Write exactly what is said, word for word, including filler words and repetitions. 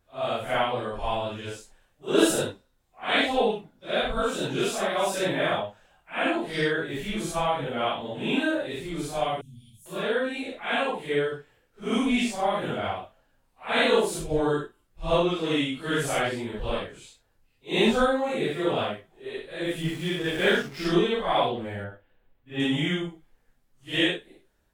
uh, Fowler apologist. Listen, I told that person, just like I'll say now, I don't care if he was talking about Molina, if he was talking Flaherty, I don't care who he's talking about. I don't support publicly criticizing your players. Internally, if you're like, if you if there's truly a problem there, then you get